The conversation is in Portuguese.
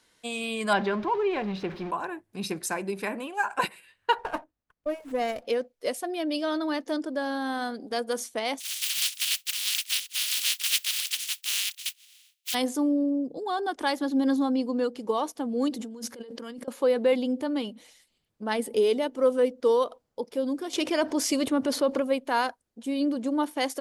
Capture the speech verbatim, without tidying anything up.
E não adiantou, guria, a gente teve que ir embora. A gente teve que sair do inferninho lá. Pois é, eu, essa minha amiga, ela não é tanto da, da- das festas. Mas um, um ano atrás, mais ou menos, um amigo meu que gosta muito de música eletrônica foi a Berlim também. Mas ele aproveitou o que eu nunca achei que era possível de uma pessoa aproveitar de indo de uma festa